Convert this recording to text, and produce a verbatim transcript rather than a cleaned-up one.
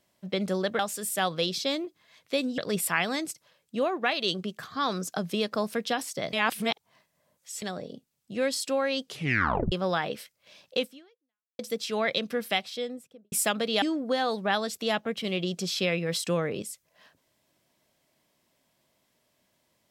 been deliberate else's salvation, then you're silenced, your writing becomes a vehicle for justice. Finally, your story can save a life. If you acknowledge that your imperfections can be somebody else, you will relish the opportunity to share your stories.